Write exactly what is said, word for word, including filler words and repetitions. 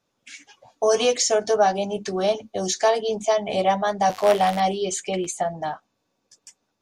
Horiek sortu bagenituen, euskalgintzan eramandako lanari esker izan da.